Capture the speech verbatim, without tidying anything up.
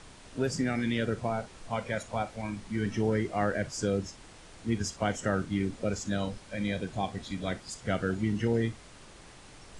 listening on any other plat- podcast platform, you enjoy our episodes, leave us a five-star review. Let us know any other topics you'd like us to cover. We enjoy